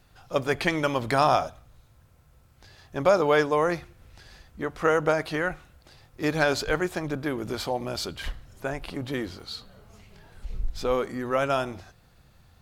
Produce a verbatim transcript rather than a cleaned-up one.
of the kingdom of God. And by the way, Lori, your prayer back here, it has everything to do with this whole message. Thank you, Jesus. So you're right on